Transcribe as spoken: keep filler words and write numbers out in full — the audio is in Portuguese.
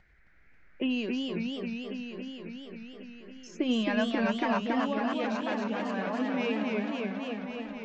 Isso, isso, isso, isso, isso. Sim, ela colocou a lua e as casas de Noé, os meses.